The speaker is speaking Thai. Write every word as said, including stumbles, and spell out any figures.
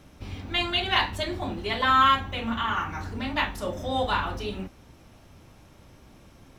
แม่งไม่ได้แบบเส้นผมเลียราดเต็มอ่างอะคือแม่งแบบโสโครกอะเอาจริง